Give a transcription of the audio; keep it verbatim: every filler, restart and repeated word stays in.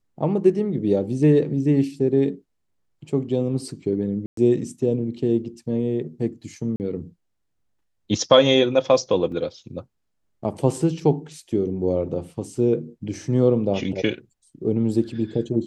Ama dediğim gibi ya vize vize işleri çok canımı sıkıyor benim. Vize isteyen ülkeye gitmeyi pek düşünmüyorum. İspanya yerine Fas da olabilir aslında. Ha, Fas'ı çok istiyorum bu arada. Fas'ı düşünüyorum da hatta. Çünkü Önümüzdeki birkaç ay